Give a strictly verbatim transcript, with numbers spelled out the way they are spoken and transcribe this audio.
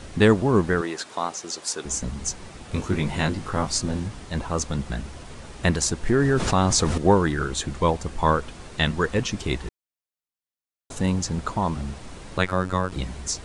There were various classes of citizens, including handicraftsmen and husbandmen, and a superior class of warriors who dwelt apart and were educated. Things in common, like our guardians.